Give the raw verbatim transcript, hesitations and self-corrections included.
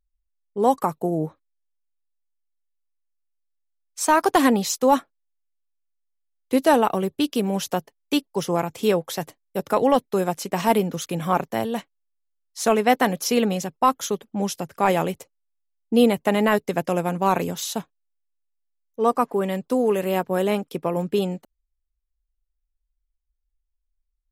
Lokakuu. Saako tähän istua? Tytöllä oli pikimustat, tikkusuorat hiukset, jotka ulottuivat sitä hädintuskin harteille. Se oli vetänyt silmiinsä paksut, mustat kajalit, niin että ne näyttivät olevan varjossa. Lokakuinen tuuli riepoi lenkkipolun pintaan.